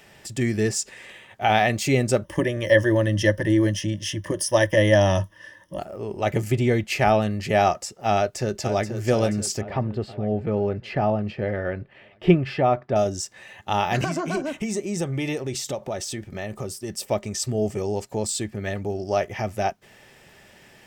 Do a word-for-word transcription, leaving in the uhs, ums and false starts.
to do this. Uh, and she ends up putting everyone in jeopardy when she, she puts like a uh, like a video challenge out uh, to, to like to, villains to, to, to come to Smallville and challenge her, and King Shark does. Uh, and he's, he, he's he's immediately stopped by Superman because it's fucking Smallville. Of course, Superman will like have that